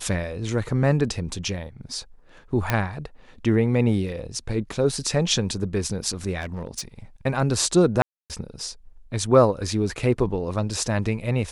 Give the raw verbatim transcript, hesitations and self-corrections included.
Fairs recommended him to James, who had, during many years, paid close attention to the business of the Admiralty, and understood that business, as well as he was capable of understanding anything.